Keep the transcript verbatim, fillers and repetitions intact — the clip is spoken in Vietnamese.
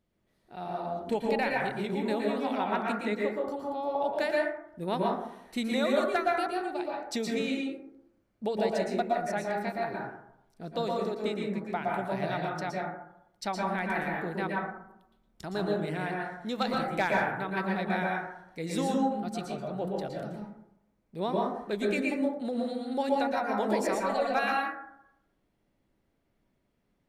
uh, thuộc cái đảng hiện hữu, nếu như họ làm ăn kinh tế không không có ok, đúng không? Thì nếu như tăng tiếp như vậy, trừ khi Bộ Tài chính bất động sản xanh phép làm, tôi tôi tin kịch bản không phải hai mươi lăm phần trăm trong hai tháng cuối năm, tháng mười một, mười hai. Như vậy thì cả năm hai không hai ba cái zoom nó chỉ còn có một chấm thôi, đúng không? Bởi vì cái mô hình tăng thẳng là bốn phẩy sáu, bây giờ là ba.